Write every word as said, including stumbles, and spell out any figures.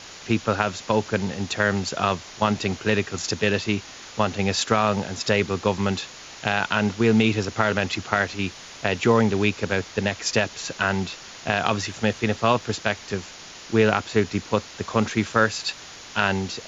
people have spoken in terms of wanting political stability, wanting a strong and stable government, uh, and we'll meet as a parliamentary party uh, during the week about the next steps. And uh, obviously from a Fianna Fáil perspective, we'll absolutely put the country first, and